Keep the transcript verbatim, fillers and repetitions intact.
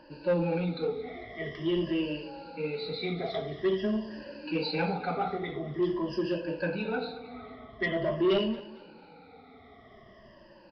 En todo momento el cliente eh, se sienta satisfecho, que seamos capaces de cumplir con sus expectativas, pero también